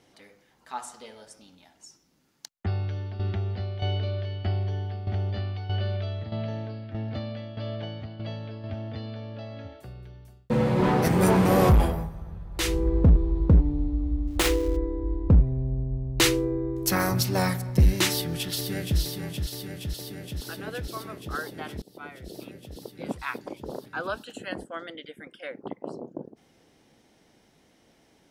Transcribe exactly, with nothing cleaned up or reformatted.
Casa de los Niños. Like this, you just, you just, you just, you just, you just. Another form of art that inspires me is acting. I love to transform into different characters.